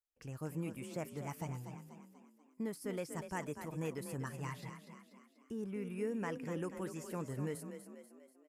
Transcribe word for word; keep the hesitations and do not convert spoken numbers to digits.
Les revenus du chef de la famille ne se laissa pas détourner de ce mariage. Il eut lieu malgré l'opposition de Monsieur